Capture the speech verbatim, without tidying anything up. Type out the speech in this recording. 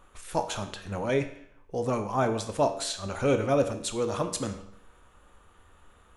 fox hunt in a way, although I was the fox and a herd of elephants were the huntsmen.